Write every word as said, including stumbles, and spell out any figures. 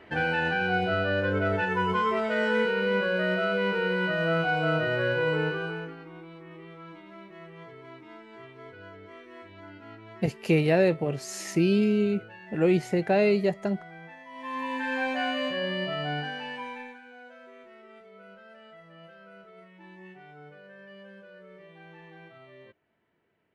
Es que ya de por sí los Isekai ya están.